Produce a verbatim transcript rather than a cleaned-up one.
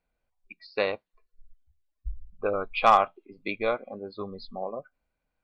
except the chart is bigger and the zoom is smaller.